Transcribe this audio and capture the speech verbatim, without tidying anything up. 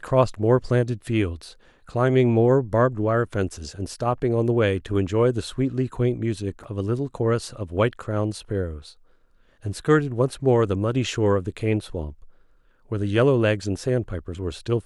crossed more planted fields, climbing more barbed wire fences, and stopping on the way to enjoy the sweetly quaint music of a little chorus of white-crowned sparrows, and skirted once more the muddy shore of the cane swamp, where the yellow legs and sandpipers were still